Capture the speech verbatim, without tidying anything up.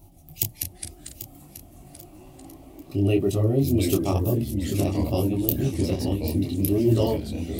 Laboratories, Mister Pop-Up, because I've been calling him lately, because that's all you seem to be doing with dogs.